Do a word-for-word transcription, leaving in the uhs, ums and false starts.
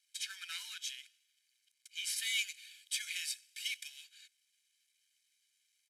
terminology. He's saying to his people,